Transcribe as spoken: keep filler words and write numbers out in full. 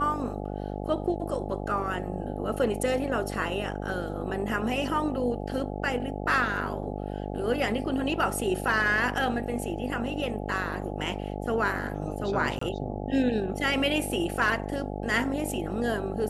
องควบคู่กับอุปกรณ์หรือว่าเฟอร์นิเจอร์ที่เราใช้อ่ะเออมันทำให้ห้องดูทึบไปหรือเปล่าหรืออย่างที่คุณโทนี่บอกสีฟ้าเออมันเป็นสีที่ทำให้เย็นตาถูกไหมสว่างสใช่วัยครับใช่อืมใช่ไม่ได้สีฟ้าทึบนะไม่ใช่สีน้ำเงินคือ